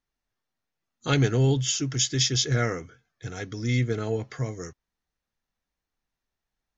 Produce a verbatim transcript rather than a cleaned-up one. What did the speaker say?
I'm an old superstitious Arab, and I believe in our proverb.